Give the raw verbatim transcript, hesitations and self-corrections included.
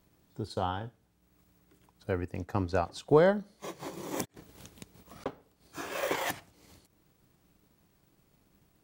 the side so everything comes out square.